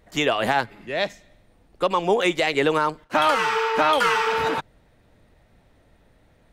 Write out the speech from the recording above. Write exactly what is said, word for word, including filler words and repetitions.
Chia đội ha. Yes. Có mong muốn y chang vậy luôn không? Không, không.